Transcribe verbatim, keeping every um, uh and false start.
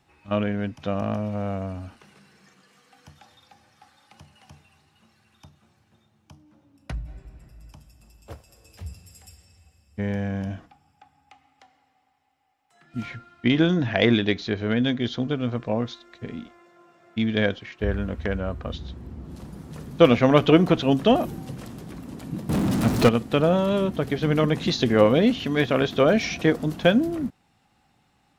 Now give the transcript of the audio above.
Auto Inventar. Okay. Die spielen Heilelixier. Verwendung, Gesundheit und verbrauchst K I. Die wiederherzustellen. Okay, da passt. So, dann schauen wir noch drüben kurz runter. Da, da, da, da. Da gibt es nämlich noch eine Kiste, glaube ich. Wenn mich alles täuscht. Hier unten.